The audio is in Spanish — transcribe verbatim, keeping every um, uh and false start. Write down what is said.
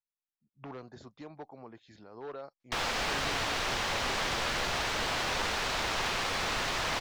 Durante su tiempo como legisladora, impulsó el uso del papel.